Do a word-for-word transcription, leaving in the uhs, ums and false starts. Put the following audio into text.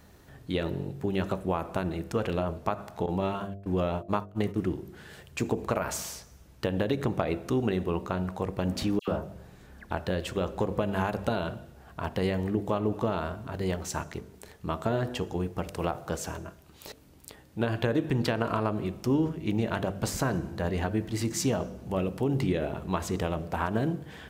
yang punya kekuatan itu adalah empat koma dua magnitudo, cukup keras. Dan dari gempa itu menimbulkan korban jiwa, ada juga korban harta, ada yang luka-luka, ada yang sakit. Maka Jokowi bertolak ke sana. Nah, dari bencana alam itu, ini ada pesan dari Habib Rizik Syihab. Walaupun dia masih dalam tahanan,